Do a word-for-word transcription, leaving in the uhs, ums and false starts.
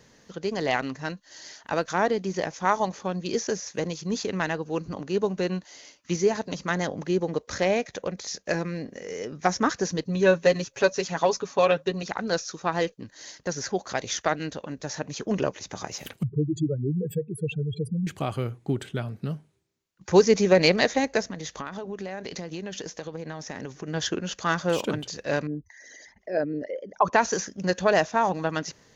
Dinge lernen kann. Aber gerade diese Erfahrung von, wie ist es, wenn ich nicht in meiner gewohnten Umgebung bin, wie sehr hat mich meine Umgebung geprägt und ähm, was macht es mit mir, wenn ich plötzlich herausgefordert bin, mich anders zu verhalten. Das ist hochgradig spannend und das hat mich unglaublich bereichert. Und positiver Nebeneffekt ist wahrscheinlich, dass man die Sprache gut lernt, ne? Positiver Nebeneffekt, dass man die Sprache gut lernt. Italienisch ist darüber hinaus ja eine wunderschöne Sprache. Stimmt. Und ähm, ähm, auch das ist eine tolle Erfahrung, weil man sich